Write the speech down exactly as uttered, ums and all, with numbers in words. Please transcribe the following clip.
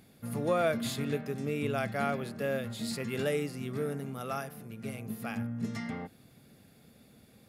For work, she looked at me like I was dirt. She said, "You're lazy, you're ruining my life, and you're getting fat."